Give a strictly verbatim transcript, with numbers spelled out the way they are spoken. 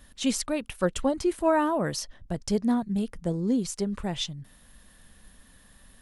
She scraped for twenty-four hours, but did not make the least impression.